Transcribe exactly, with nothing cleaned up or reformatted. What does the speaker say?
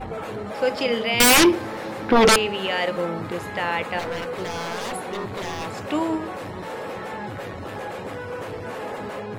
So children, today we are going to start our class in class two.